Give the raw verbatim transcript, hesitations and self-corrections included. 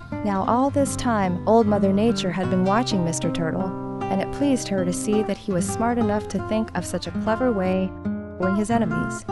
Now all this time, Old Mother Nature had been watching Mister Turtle, and it pleased her to see that he was smart enough to think of such a clever way of fooling his enemies.